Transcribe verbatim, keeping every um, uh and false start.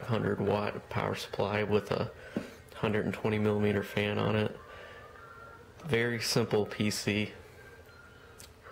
hundred watt power supply with a one hundred twenty millimeter fan on it. Very simple P C.